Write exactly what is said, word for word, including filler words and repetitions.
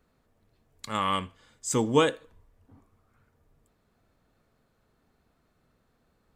Um, so what